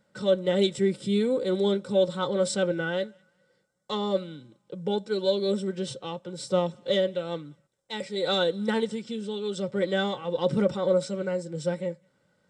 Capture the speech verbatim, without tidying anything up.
called ninety-three Q and one called Hot one oh seven nine. Um, both their logos were just up and stuff. And um, actually, uh, ninety-three Q's logo is up right now. I'll, I'll put up Hot one oh seven nine's in a second.